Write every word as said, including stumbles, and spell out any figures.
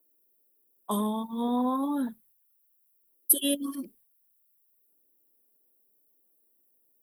อ๋อ จริง